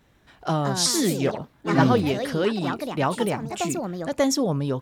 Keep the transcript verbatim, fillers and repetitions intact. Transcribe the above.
呃室友，然后也可以聊个两句，但是我们有